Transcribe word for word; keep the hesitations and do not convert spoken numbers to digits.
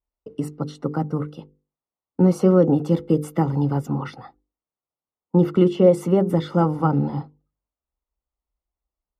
из-под штукатурки. Но сегодня терпеть стало невозможно. Не включая свет, зашла в ванную.